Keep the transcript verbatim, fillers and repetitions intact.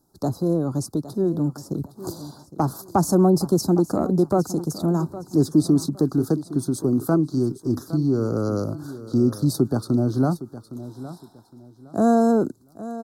tout à fait respectueux. Donc, c'est pas, pas seulement une question d'époque, ces questions-là. Est-ce que c'est aussi peut-être le fait que ce soit une femme qui ait écrit, euh, qui ait écrit ce personnage-là ? euh,